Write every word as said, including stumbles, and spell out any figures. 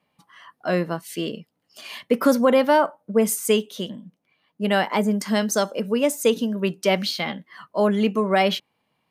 over fear. Because whatever we're seeking, you know, as in terms of if we are seeking redemption or liberation